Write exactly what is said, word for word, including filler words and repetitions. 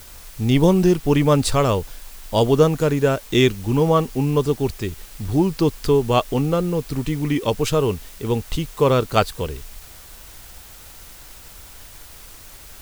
নিবন্ধের পরিমাণ ছাড়াও, অবদানকারীরা এর গুণমান উন্নত করতে ভুল তথ্য বা অন্যান্য ত্রুটিগুলি অপসারণ এবং ঠিক করার কাজ করে।